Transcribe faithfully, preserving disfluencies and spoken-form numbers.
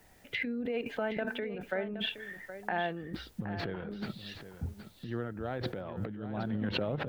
two dates lined up during the Fringe, and... Let me say this. You were in a dry spell, but you were lining yourself,